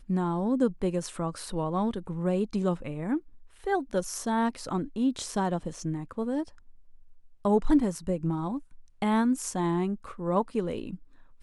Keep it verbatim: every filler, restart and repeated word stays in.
Now the biggest frog swallowed a great deal of air, filled the sacs on each side of his neck with it, opened his big mouth, and sang croakily,